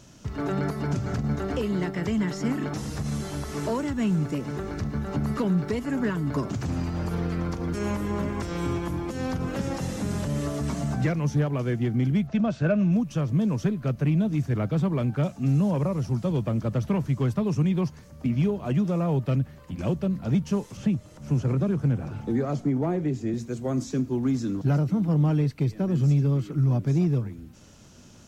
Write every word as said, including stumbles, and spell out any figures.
En la cadena SER, Hora veinte, con Pedro Blanco. Ya no se habla de diez mil víctimas, serán muchas menos. El Katrina, dice la Casa Blanca, no habrá resultado tan catastrófico. Estados Unidos pidió ayuda a la OTAN y la OTAN ha dicho sí. Su secretario general. La razón formal es que Estados Unidos lo ha pedido.